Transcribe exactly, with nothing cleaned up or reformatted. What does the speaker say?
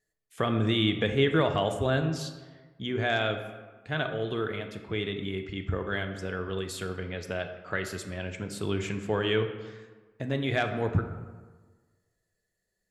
From the behavioral health lens, you have kind of older, antiquated E A P programs that are really serving as that crisis management solution for you. And then you have more pro-